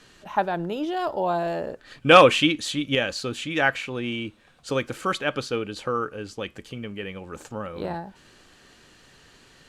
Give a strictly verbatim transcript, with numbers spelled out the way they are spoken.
have amnesia or no? She she yeah. So she actually so like the first episode is her as like the kingdom getting overthrown. Yeah.